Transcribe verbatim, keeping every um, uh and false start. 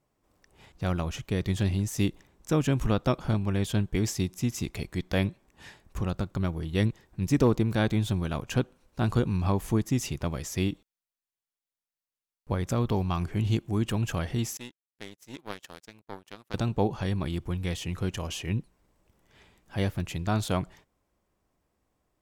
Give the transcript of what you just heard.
有流出嘅短訊顯示，州長普勒德向莫里遜表示支持其決定。普勒德今日回應，唔知道點解短訊會流出，但佢唔後悔支持德維斯。維州導盲犬協會總裁希斯被指為財政部長費登堡喺墨爾本嘅選區助選。喺一份傳單上，